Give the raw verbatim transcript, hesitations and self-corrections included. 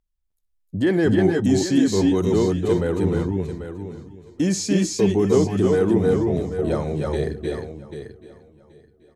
Gịnị bụ isi obodo Cameroon? Isi obodo Cameroon bụ Yaoundé.